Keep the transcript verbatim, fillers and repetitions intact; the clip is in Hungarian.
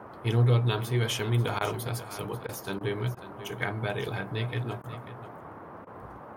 Én odaadnám szívesen mind a háromszáz kiszabott esztendőmet, csak emberré lehetnék egy napra.